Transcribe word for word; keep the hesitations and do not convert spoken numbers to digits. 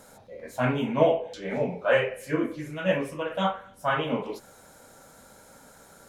えー、さんにんの主演を迎え、強い絆で結ばれたさんにんの男